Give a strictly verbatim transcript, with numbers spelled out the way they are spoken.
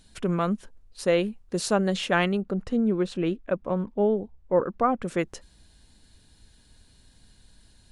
of the month, say the sun is shining continuously upon all or a part of it.